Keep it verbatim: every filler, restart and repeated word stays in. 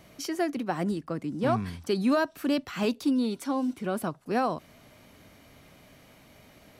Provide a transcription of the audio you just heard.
시설들이 많이 있거든요. 음. 이제 유아풀에 바이킹이 처음 들어섰고요.